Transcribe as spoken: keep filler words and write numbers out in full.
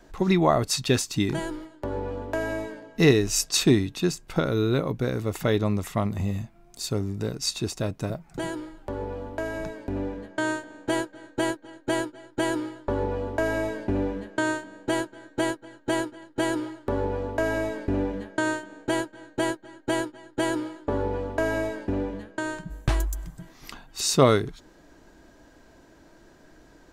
probably what I would suggest to you is to just put a little bit of a fade on the front here. So let's just add that. So